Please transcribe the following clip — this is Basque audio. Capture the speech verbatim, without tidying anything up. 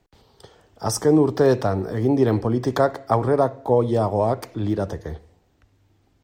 Azken urteetan egin diren politikak aurrerakoiagoak lirateke.